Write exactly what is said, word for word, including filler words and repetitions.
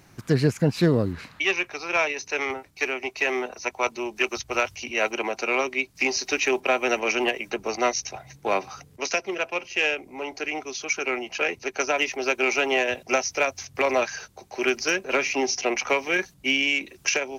To się skończyło już. Jerzy Kozura, jestem kierownikiem Zakładu Biogospodarki i Agrometeorologii w Instytucie Uprawy, Nawożenia i Gleboznawstwa w Puławach. W ostatnim raporcie monitoringu suszy rolniczej wykazaliśmy zagrożenie dla strat w plonach kukurydzy, roślin strączkowych i krzewów